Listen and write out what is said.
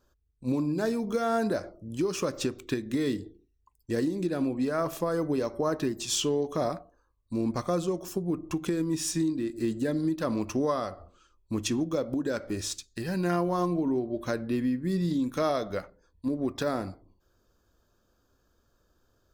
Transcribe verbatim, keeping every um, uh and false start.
Munnayuganda Joshua Cheptegei yayingira mu byafaayo bwe yakwata ekisooka mu mpaka z'okufubuttuka emisinde egya mita mutwalo mu kibuga Budapest era n'awangula obukadde bibiri nkaaga mu butaano.